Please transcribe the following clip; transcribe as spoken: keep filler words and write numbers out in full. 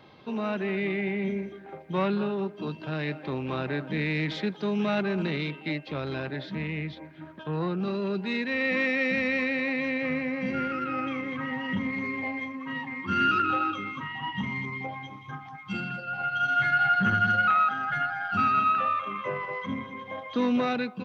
তোমারে বলো কোথায় তোমার দেশ, তোমার নেই কি চলার শেষ ও নদীরে। তোমার